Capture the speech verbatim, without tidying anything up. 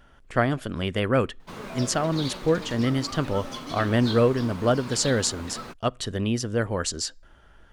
Triumphantly they wrote, "In Solomon's porch and in his temple our men rode in the blood of the Saracens, up to the knees of their horses."